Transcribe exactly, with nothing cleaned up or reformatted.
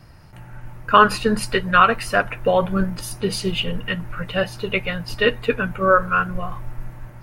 Constans did not accept Baldwin's decision and protested against it to Emperor Manuel.